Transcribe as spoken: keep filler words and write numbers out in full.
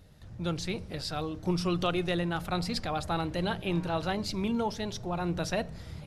Doncs sí, és el consultori d'Helena Francis, que va estar en antena entre els anys mil nou-cents quaranta-set